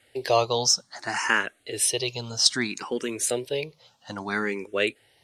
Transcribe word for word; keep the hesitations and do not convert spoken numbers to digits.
In goggles and a hat is sitting in the street holding something and wearing white